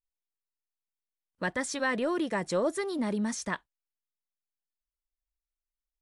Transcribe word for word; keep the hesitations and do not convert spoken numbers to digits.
私は料理が上手になりました。